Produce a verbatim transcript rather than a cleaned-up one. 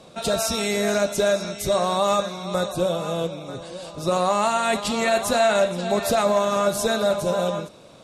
كثيرة تامة زاكية متواصلة